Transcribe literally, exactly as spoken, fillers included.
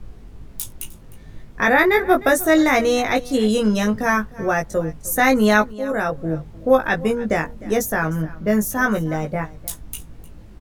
A ranar babbar sallah ne ake yin yanka, wato saniya ko rago ko abin da ya samu don samun lada.